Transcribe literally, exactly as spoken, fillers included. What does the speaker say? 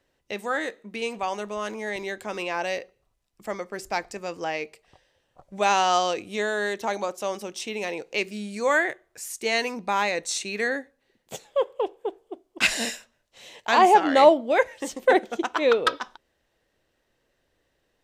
if we're being vulnerable on here and you're coming at it from a perspective of like, well, you're talking about so-and-so cheating on you. If you're standing by a cheater, I have sorry. no words for you.